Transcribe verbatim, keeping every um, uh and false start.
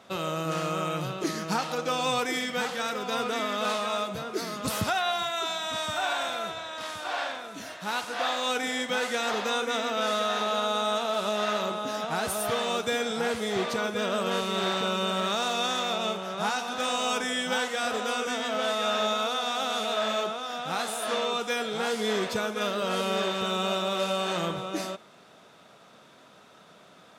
حق داری به گردنم حق داری به گردنم از تو دل نمی کنم حق داری به گردنم از تو دل نمی کنم